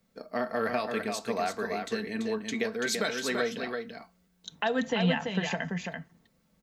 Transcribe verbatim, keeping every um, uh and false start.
are, are helping us collaborate and, and work together, especially, especially right now. right now. I would say, I yeah, would say for yeah, sure, for sure.